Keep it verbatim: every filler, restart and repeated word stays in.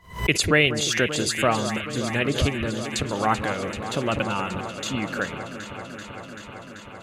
Its range stretches from the United Kingdom to Morocco to Lebanon to Ukraine.